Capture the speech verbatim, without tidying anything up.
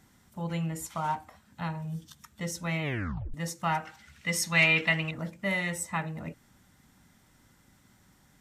folding this flap um, this way, this flap this way, bending it like this, having it like